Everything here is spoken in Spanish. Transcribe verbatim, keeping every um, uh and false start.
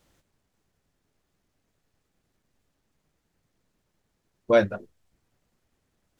Cuéntame.